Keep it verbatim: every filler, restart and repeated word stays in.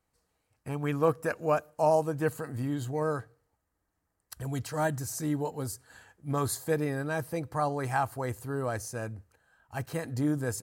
and we looked at what all the different views were, and we tried to see what was most fitting. And I think probably halfway through I said, I can't do this